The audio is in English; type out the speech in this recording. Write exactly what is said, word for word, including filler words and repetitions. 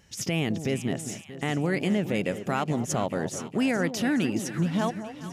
Stand Business, and we're innovative problem solvers. We are attorneys who help